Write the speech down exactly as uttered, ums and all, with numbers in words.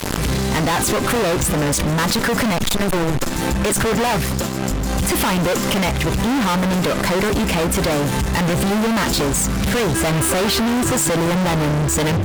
And that's what creates the most magical connection of all. It's called love. To find it, connect with e harmony dot co dot uk today and review your matches. Free Sensational Sicilian Lemons in a